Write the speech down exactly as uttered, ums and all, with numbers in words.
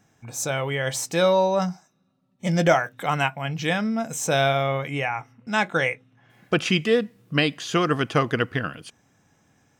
So we are still in the dark on that one, Jim. So, yeah, not great. But she did make sort of a token appearance.